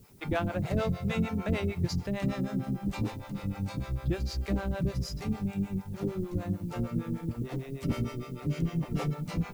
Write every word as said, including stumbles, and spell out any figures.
You gotta help me make a stand. Just gotta see me through another day.